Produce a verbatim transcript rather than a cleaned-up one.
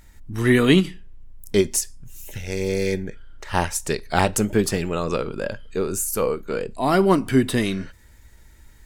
Really? It's fantastic. I had some poutine when I was over there. It was so good. I want poutine.